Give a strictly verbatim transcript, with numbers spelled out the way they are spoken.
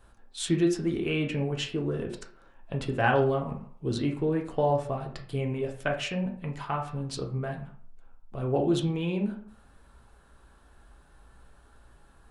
suited to the age in which he lived, and to that alone was equally qualified to gain the affection and confidence of men. By what was mean